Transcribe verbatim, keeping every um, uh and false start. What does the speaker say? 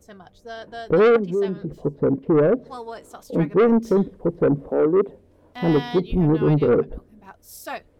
so much. The the, the twenty-seventh. Well, well, it starts to drag a bit. twenty percent foliage. And you have no idea what I'm talking about. So